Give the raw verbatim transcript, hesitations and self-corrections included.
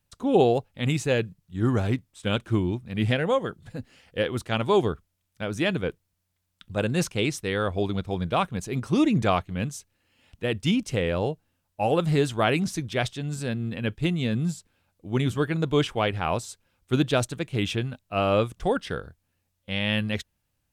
It's cool. And he said, you're right, it's not cool. And he handed him over. It was kind of over. That was the end of it. But in this case, they are holding withholding documents, including documents that detail all of his writing suggestions and, and opinions when he was working in the Bush White House for the justification of torture. And